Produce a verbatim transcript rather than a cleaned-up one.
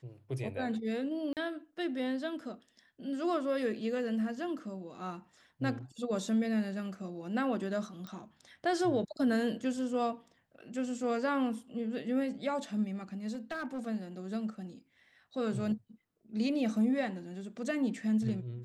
嗯，不简单。我感觉你那被别人认可，嗯如果说有一个人他认可我啊，那就嗯是我身边的人认可我，那我觉得很好。但是我嗯不可能就是说，呃就是说让你因为要成名嘛，肯定是大部分人都认可你，或者说嗯离你很远的人，就是不在你圈子里面。嗯嗯